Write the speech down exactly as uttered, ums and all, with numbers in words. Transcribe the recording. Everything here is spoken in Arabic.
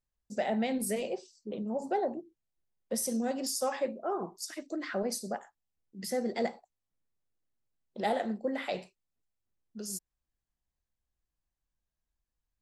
بامان زائف لان هو في بلده. بس المهاجر الصاحب اه صاحب كل حواسه بقى بسبب القلق، القلق من كل حاجه. بالظبط.